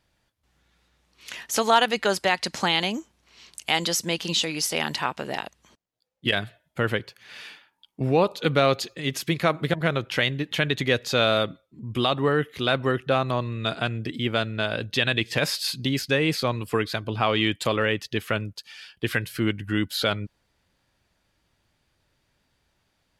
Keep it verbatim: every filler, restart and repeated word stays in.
So a lot of it goes back to planning and just making sure you stay on top of that. Yeah, perfect. What about, it's become become kind of trendy, trendy to get uh, blood work, lab work done on, and even uh, genetic tests these days on, for example, how you tolerate different different food groups. And